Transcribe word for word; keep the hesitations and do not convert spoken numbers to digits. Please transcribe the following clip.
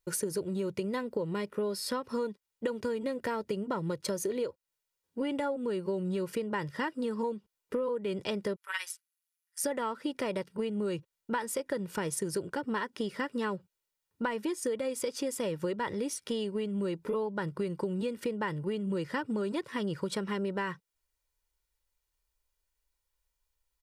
được sử dụng nhiều tính năng của Microsoft hơn, đồng thời nâng cao tính bảo mật cho dữ liệu. Windows mười gồm nhiều phiên bản khác như Home, Pro đến Enterprise. Do đó khi cài đặt Win mười, bạn sẽ cần phải sử dụng các mã key khác nhau. Bài viết dưới đây sẽ chia sẻ với bạn list key Win mười Pro bản quyền cùng nhiên phiên bản Win mười khác mới nhất hai nghìn không trăm hai mươi ba.